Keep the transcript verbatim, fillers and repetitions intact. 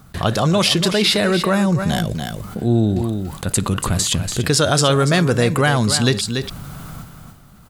I, I'm not sure. Do they share a ground now? Now, ooh, that's a good question. Because as I remember, their grounds lit.